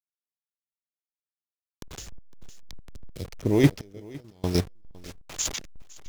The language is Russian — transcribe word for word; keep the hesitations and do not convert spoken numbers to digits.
открой тв каналы